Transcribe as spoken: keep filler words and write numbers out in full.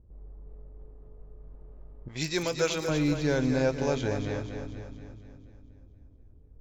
Видимо, даже мои идеальные отложения.